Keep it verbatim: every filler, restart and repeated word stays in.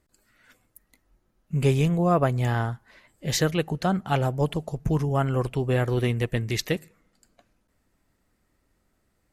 Gehiengoa, baina, eserlekutan ala boto kopuruan lortu behar dute independentistek?